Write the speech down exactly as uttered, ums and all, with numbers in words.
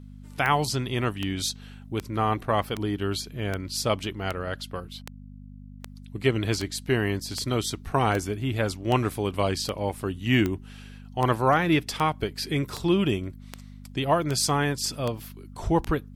thousand interviews with nonprofit leaders and subject matter experts. Well, given his experience, it's no surprise that he has wonderful advice to offer you on a variety of topics, including the art and the science of corporate